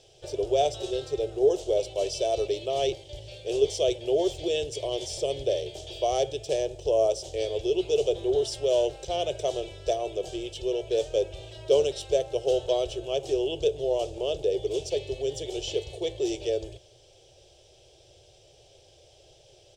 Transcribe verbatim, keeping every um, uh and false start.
to the west and then to the northwest by Saturday night. And it looks like north winds on Sunday, five to ten plus, and a little bit of a north swell kind of coming down the beach a little bit, but don't expect a whole bunch. It might be a little bit more on Monday, but it looks like the winds are going to shift quickly again